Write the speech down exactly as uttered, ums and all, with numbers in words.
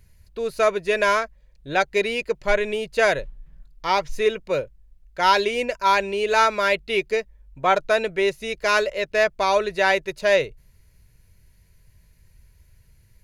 वस्तुसब जेना लकड़ीक फर्नीचर आ शिल्प, कालीन आ नीला माटिक बर्तन बेसीकाल एतय पाओल जाइत छै।